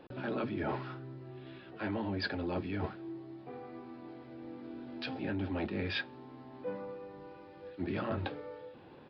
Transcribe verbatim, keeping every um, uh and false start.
I love you. I'm always gonna love you. Till the end of my days. And beyond.